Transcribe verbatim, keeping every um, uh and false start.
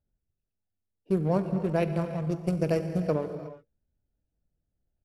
He wants me to write down only things that I think about.